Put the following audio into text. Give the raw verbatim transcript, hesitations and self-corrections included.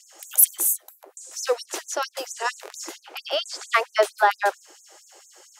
So what's inside these atoms? In each tank there's like a